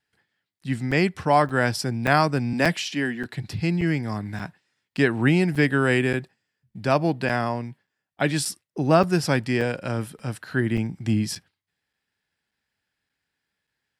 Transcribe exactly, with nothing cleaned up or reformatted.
You've made progress, and now the next year you're continuing on that. Get reinvigorated, double down. I just love this idea of, of creating these